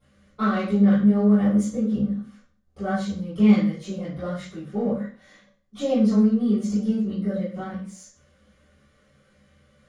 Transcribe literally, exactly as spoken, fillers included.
I do not know what I was thinking of, blushing again that she had blushed before. James only means to give me good advice.